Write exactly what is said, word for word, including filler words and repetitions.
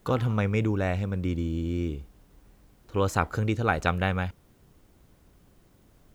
ก็ทำไมไม่ดูแลให้มันดีๆโทรศัพท์เครื่องที่เท่าไหร่จำได้ไหม